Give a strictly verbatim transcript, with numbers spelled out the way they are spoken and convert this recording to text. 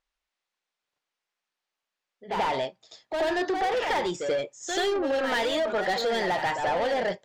Dale. Cuando tu pareja dice, soy un buen marido porque ayuda en la casa, vos le respondés,